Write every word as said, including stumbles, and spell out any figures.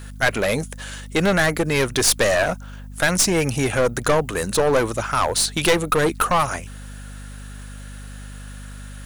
At length, in an agony of despair, fancying he heard the goblins all over the house, he gave a great cry.